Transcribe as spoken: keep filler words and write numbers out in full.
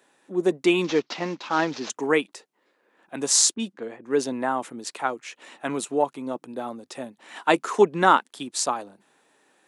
with a danger ten times as great. And the speaker had risen now from his couch and was walking up and down the tent. I could not keep silent.